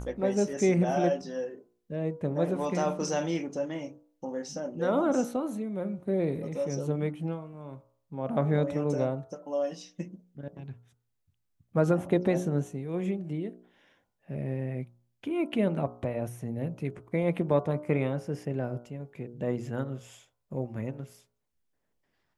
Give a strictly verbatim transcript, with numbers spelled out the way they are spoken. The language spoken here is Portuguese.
Você Mas eu conhecia a fiquei refletindo. cidade, aí É, então, mas aí eu fiquei voltava com os refletindo. amigos também, conversando, daí Não, era massa. sozinho mesmo, porque, Voltava enfim, os só, amigos não, não moravam em não outro ia lugar, tão, né? tão longe. Era. Mas eu fiquei pensando Mas, assim, hoje em dia, é, quem é que anda a pé assim, né? Tipo, quem é que bota uma criança, sei lá, eu tinha o quê, dez anos ou menos,